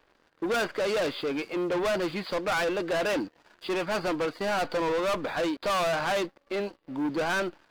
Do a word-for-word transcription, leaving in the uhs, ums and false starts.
ugaaska ayaa sheegay in dhawaan heshiis hordhac ay la gaareen Shariif Xasan balse haatan uga baxay taa ahayd in guud ahaan